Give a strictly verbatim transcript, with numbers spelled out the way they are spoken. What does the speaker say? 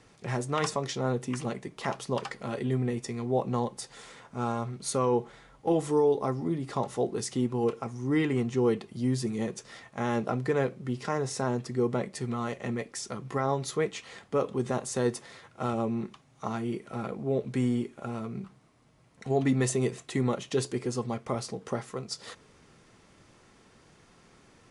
It has nice functionalities like the caps lock uh, illuminating and whatnot. Um, so overall, I really can't fault this keyboard. I've really enjoyed using it, and I'm gonna be kind of sad to go back to my M X uh, Brown switch, but with that said, um, I uh, won't be um, won't be missing it too much just because of my personal preference.